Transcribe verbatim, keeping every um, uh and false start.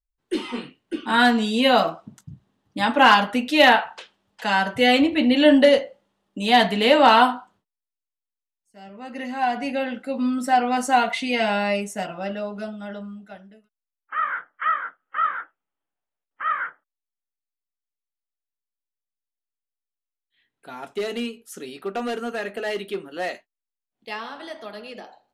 ആ നീയോ? ഞാൻ പ്രാർത്ഥിക്കുക. കാർത്യായനി പിന്നിലുണ്ട്, നീ അതിലേ വാ. സർവഗ്രഹാദികൾക്കും സർവസാക്ഷിയായി സർവലോകങ്ങളും കണ്ടു. കാർത്യായനി ശ്രീകുട്ടം വരുന്ന തിരക്കിലായിരിക്കും അല്ലേ? രാവിലെ തുടങ്ങിയതാ,